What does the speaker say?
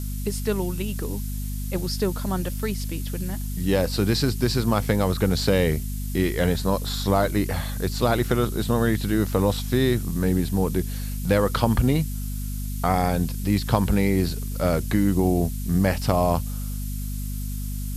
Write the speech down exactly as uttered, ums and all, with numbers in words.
it's still all legal, it will still come under free speech, wouldn't it? Yeah, so this is this is my thing I was going to say, it, and it's not slightly, it's slightly, it's not really to do with philosophy, maybe it's more to do, they're a company, and these companies, uh, Google, Meta,